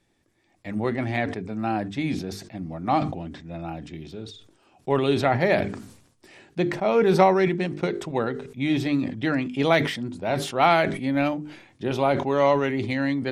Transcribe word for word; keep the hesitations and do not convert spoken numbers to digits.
And we're going to have to deny Jesus, and we're not going to deny Jesus, or lose our head. The code has already been put to work using during elections. That's right, you know, just like we're already hearing that